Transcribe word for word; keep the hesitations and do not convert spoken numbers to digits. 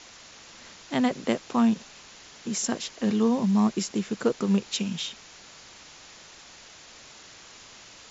And at that point, with such a low amount, it's difficult to make change.